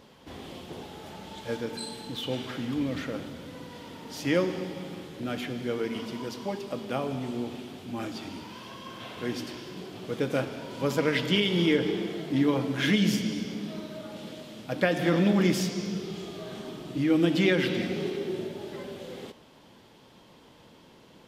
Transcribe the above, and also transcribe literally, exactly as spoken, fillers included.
Этот усопший юноша сел, начал говорить, и Господь отдал его матери. То есть вот это возрождение ее к жизни. Опять вернулись ее надежды.